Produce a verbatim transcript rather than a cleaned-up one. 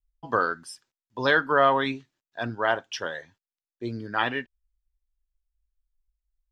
Bergs, Blairgowrie and Rattray being united